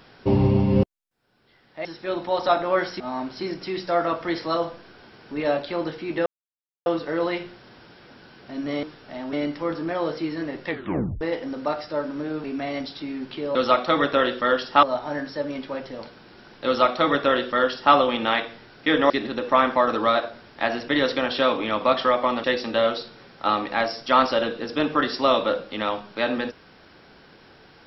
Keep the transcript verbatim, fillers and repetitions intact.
Hey, this is Phil the Pulse Outdoors. Um, season two started off pretty slow. We uh, killed a few does early, and then and then towards the middle of the season it picked up a bit, and the bucks started to move. We managed to kill. It was October thirty-first. A one hundred seventy inch whitetail. It was October thirty-first, Halloween night. Here north, getting to the prime part of the rut. As this video is going to show, you know, bucks were up on the chasing does. Um, as John said, it, it's been pretty slow, but you know, we hadn't been.